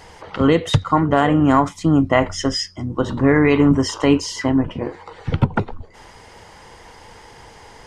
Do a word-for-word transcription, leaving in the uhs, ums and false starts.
Lipscomb died in Austin, Texas, and was buried in the State Cemetery.